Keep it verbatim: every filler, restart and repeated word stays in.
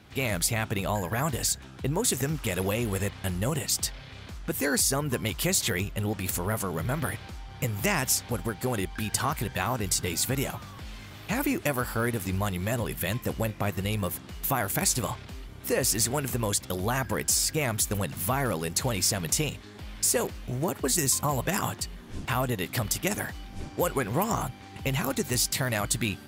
Scams happening all around us, and most of them get away with it unnoticed. But there are some that make history and will be forever remembered. And that's what we're going to be talking about in today's video. Have you ever heard of the monumental event that went by the name of Fyre Festival? This is one of the most elaborate scams that went viral in twenty seventeen. So what was this all about? How did it come together? What went wrong? And how did this turn out to be